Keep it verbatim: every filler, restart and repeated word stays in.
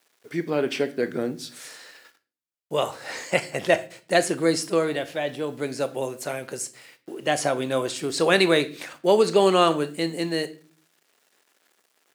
people how to check their guns? Well, that, that's a great story that Fat Joe brings up all the time because that's how we know it's true. So anyway, what was going on with in, in the